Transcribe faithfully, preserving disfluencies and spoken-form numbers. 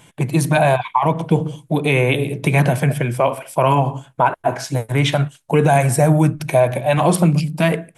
بتقيس بقى حركته واتجاهاتها فين في الف- في الفراغ مع الاكسلريشن. كل ده هيزود ك... ك... انا اصلا البروجكت بتاعي